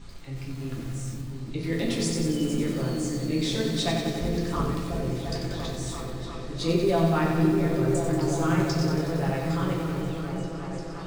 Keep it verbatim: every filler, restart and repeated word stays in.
and convenience. If you're interested in these earbuds, make sure to check the pinned comment for the effective cost. The J B L five B earbuds are designed to deliver that iconic